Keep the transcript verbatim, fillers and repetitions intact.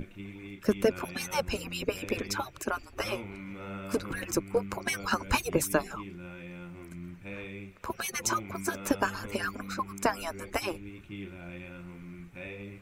그때 포맨의 베이비 베이비를 처음 들었는데 그 노래를 듣고 포맨 광팬이 됐어요. 포맨의 첫 콘서트가 대학로 소극장이었는데